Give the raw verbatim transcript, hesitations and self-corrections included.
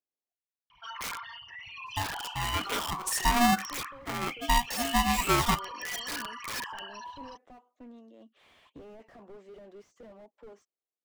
Pensamento que falando que ele é top pra ninguém. E aí acabou virando o extremo oposto.